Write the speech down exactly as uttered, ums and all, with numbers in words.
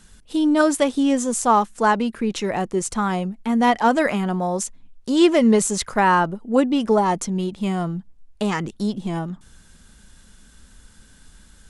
He knows that he is a soft, flabby creature at this time, and that other animals, even Missus Crab, would be glad to meet him and eat him.